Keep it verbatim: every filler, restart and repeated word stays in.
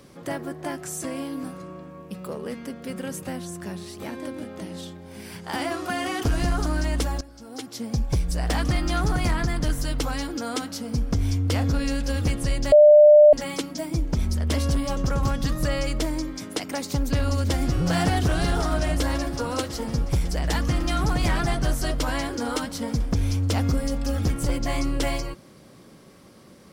Тебе так сильно, і коли ти підростеш, скажеш, я тебе теж. А я бережу його від твоїх очей, заради нього я не досипаю вночі. Дякую тобі цей день, день, день, за те, що я проводжу цей день з найкращим з людей. Бережу його від зайвих очей, заради нього я не досипаю вночі. Дякую тобі цей день, день.